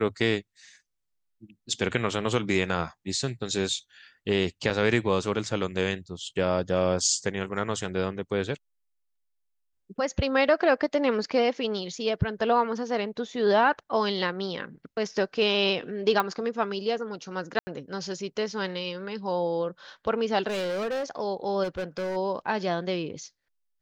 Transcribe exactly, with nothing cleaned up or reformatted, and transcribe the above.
creo que, espero que no se nos olvide nada, ¿listo? Entonces, eh, ¿qué has averiguado sobre el salón de eventos? ¿Ya, ya has tenido alguna noción de dónde puede ser? Pues primero creo que tenemos que definir si de pronto lo vamos a hacer en tu ciudad o en la mía, puesto que mm, digamos que mi familia es mucho más grande. No sé si te suene mejor por mis alrededores o, o de pronto allá donde vives.